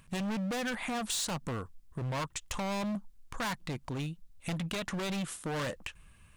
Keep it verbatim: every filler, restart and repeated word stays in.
"Then we'd better have supper," remarked Tom practically, "and get ready for it."